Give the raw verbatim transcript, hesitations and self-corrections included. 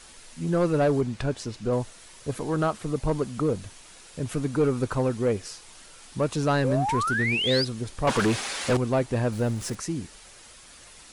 You know that I wouldn't touch this bill if it were not for the public good, and for the good of the colored race, much as I am interested in the heirs of this property and would like to have them succeed.